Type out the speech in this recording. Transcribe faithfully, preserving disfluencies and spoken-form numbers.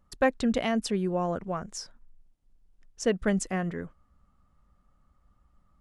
Expect him to answer you all at once," said Prince Andrew.